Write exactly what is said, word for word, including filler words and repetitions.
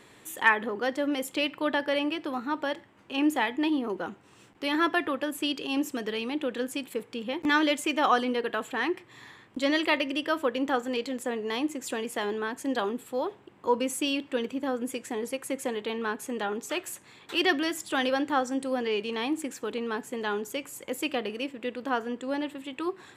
Add होगा। जब हम स्टेट कोटा करेंगे तो वहाँ पर एम्स ऐड नहीं होगा। तो यहाँ पर टोटल सीट एम्स मदुरई में टोटल सीट फिफ्टी है। Now let's see the all India cut off rank. General category का fourteen thousand eight hundred seventy nine, six twenty seven marks in round four. OBC twenty three thousand six hundred six, six hundred ten marks in round six. EWS twenty one thousand two hundred eighty nine, six fourteen marks in round six. SC category fifty two thousand two hundred fifty to,